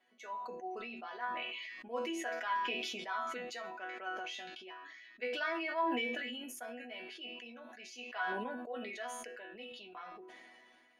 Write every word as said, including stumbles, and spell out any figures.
चौक बोरीवाला में मोदी सरकार के खिलाफ जमकर प्रदर्शन किया। विकलांग एवं नेत्रहीन संघ ने भी तीनों कृषि कानूनों को निरस्त करने की मांग